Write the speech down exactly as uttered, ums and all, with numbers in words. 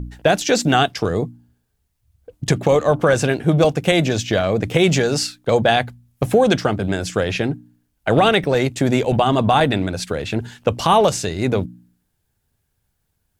That's just not true. To quote our president, who built the cages, Joe? The cages go back before the Trump administration, ironically, to the Obama-Biden administration. The policy, the